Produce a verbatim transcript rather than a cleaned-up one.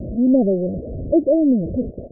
You never will. It's only a picture.